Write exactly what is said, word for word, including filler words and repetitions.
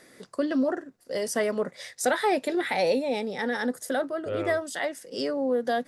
الكل مر آه، سيمر. بصراحة هي كلمة حقيقية، يعني أنا أنا كنت في الأول بقول له إيه ده اه. ومش عارف إيه وده،